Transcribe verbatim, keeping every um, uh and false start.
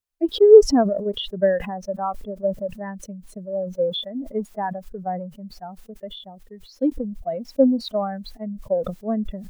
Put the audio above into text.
A curious habit which the bird has adopted with advancing civilization is that of providing himself with a sheltered sleeping place from the storms and cold of winter.